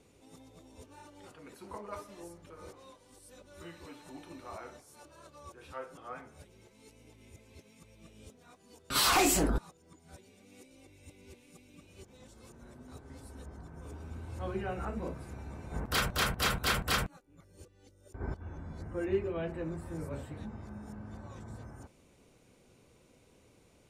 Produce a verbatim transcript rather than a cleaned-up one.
Könnt ihr mir zukommen lassen und äh, fühlt euch gut unterhalten. Wir schalten rein. Scheiße! Mal wieder ein Antwort. Der Kollege meinte, er müsste mir was schicken.